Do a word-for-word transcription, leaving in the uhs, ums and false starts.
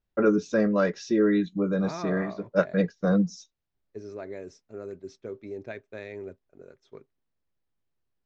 part of the same like series within a series, if Oh, that okay. makes sense. Is this like a, another dystopian type thing? That that's what.